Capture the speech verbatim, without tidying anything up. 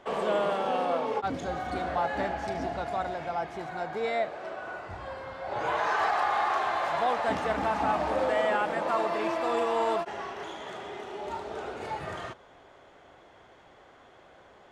În schimb, atent și jucătoarele de la Cisnădie. Voltă încercată acum de Aneta Udriștoiu.